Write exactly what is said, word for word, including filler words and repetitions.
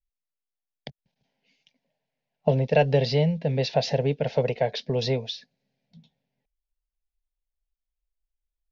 El nitrat d'argent també es fa servir per fabricar explosius.